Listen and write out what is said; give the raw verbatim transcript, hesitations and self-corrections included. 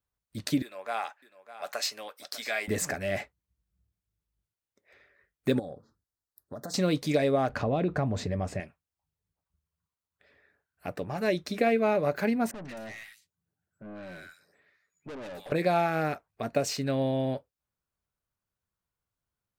生きるのが私の生きがいですかね。でも、私の生きがいは変わるかもしれません。あと、まだ生きがいはわかりませんね。うん。でも、これが私の